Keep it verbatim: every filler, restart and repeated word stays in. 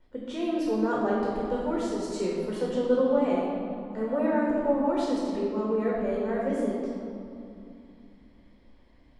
But James will not like to put the horses to for such a little way, and where are the poor horses to be while we are paying our visit?"